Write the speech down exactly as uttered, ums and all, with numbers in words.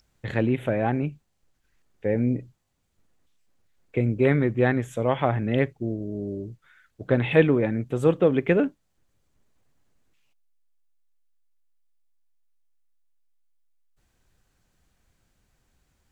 خليفة يعني. فاهمني. كان جامد يعني الصراحة هناك و... وكان حلو يعني. انت زرته قبل كده؟